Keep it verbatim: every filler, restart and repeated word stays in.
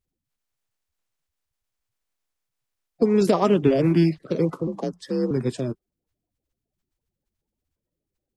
Không rõ được là anh đi, em không có chơi mấy cái trò